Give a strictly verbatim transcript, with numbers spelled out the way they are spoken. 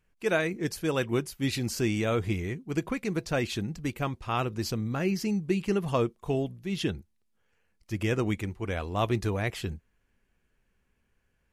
G'day, it's Phil Edwards, Vision C E O here, with a quick invitation to become part of this amazing beacon of hope called Vision. Together we can put our love into action.